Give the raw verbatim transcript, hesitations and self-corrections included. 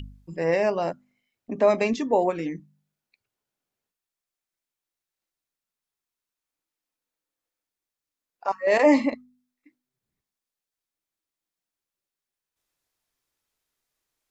novela. Então é bem de boa ali. Ah, é?